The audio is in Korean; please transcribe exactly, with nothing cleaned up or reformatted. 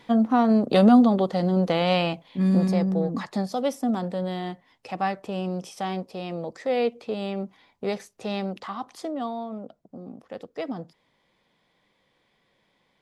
한 열 명 정도 되는데, 이제 뭐 음, 같은 서비스 만드는 개발팀, 디자인팀, 뭐 큐에이팀, 유엑스팀 다 합치면, 음, 그래도 꽤 많죠.